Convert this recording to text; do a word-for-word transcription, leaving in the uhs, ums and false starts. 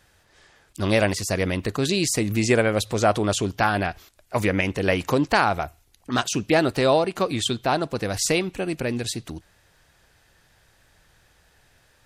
Non era necessariamente così. Se il visir aveva sposato una sultana, ovviamente lei contava, ma sul piano teorico il sultano poteva sempre riprendersi tutto.